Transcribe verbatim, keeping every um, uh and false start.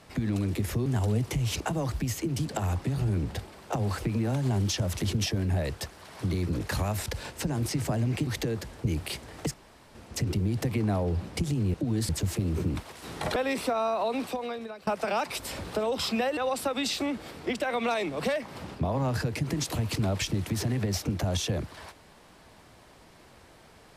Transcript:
Bühlungen Naue Technik, aber auch bis in die A berühmt. Auch wegen ihrer landschaftlichen Schönheit. Neben Kraft verlangt sie vor allem geüchtet Nick. Es Zentimeter genau die Linie U S zu finden. Weil ich äh, angefangen mit einem Katarakt, dann auch schnell Wasser erwischen, ich steige am Lein, okay? Mauracher kennt den Streckenabschnitt wie seine Westentasche.